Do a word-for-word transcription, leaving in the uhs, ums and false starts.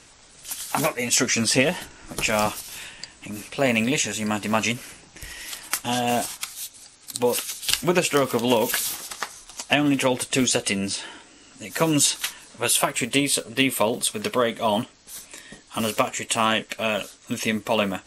I've got the instructions here, which are in plain English, as you might imagine. Uh, but with a stroke of luck, I only need to alter two settings. It comes as factory de defaults with the brake on, and as battery type uh, lithium polymer.